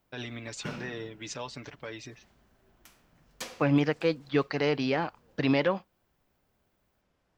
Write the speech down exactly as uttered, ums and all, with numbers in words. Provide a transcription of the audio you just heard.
la eliminación de visados entre países? Pues mira que yo creería, primero,